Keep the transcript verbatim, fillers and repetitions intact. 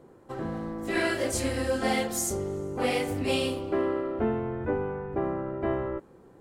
Through the tulips with me.